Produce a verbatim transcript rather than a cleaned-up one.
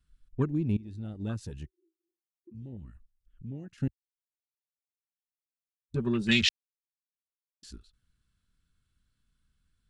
What we need is not less education, more, more training, civilization.